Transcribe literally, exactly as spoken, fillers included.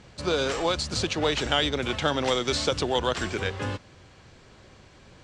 The, what's the situation? How are you going to determine whether this sets a world record today?